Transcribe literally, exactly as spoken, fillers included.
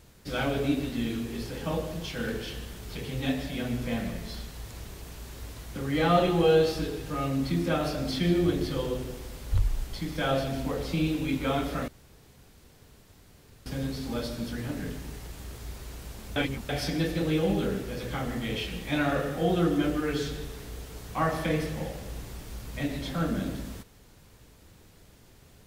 that I would need to do is to help the church to connect to young families. The reality was that from two thousand two until two thousand fourteen, we'd gone from attendance to less than three hundred. We got significantly older as a congregation, and our older members are faithful and determined